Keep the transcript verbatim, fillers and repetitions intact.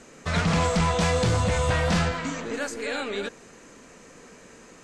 Y verás que a mí